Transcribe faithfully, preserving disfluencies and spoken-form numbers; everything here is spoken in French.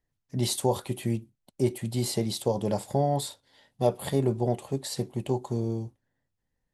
L'histoire que tu étudies, c'est l'histoire de la France. Mais après, le bon truc, c'est plutôt que